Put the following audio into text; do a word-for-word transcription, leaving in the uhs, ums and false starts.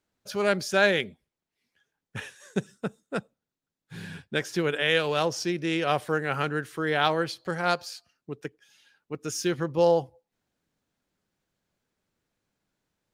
That's what I'm saying. Next to an A O L C D offering one hundred free hours, perhaps, with the with the Super Bowl.